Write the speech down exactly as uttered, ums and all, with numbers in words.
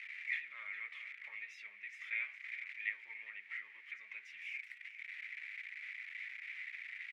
écrivain à l'autre en essayant d'extraire les romans les plus représentatifs.